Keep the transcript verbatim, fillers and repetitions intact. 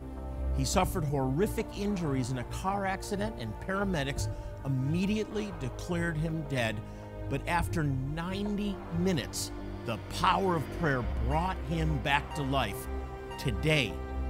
He suffered horrific injuries in a car accident, and paramedics immediately declared him dead. But after ninety minutes, the power of prayer brought him back to life. Today,